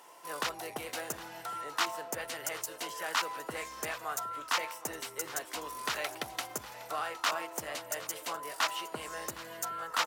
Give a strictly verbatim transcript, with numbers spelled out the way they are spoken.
Eine Runde geben. In diesem Battle hältst du dich also bedeckt. Bergmann, du textest inhaltslosen Dreck. Bye bye Z, endlich von dir Abschied nehmen.